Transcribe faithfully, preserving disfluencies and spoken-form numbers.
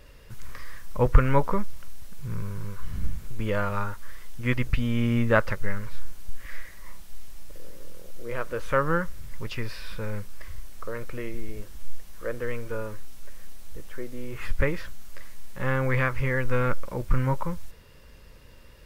OpenMoko um, via U D P datagrams. We have the server, which is uh, currently rendering the, the three D space, and we have here the OpenMoko.